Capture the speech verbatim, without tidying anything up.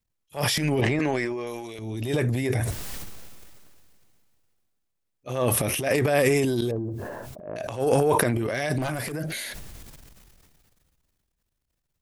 اه شين وغين و- و- وليله كبيره. اه فتلاقي بقى ايه ال... ال- هو هو كان بيبقى قاعد معانا كده.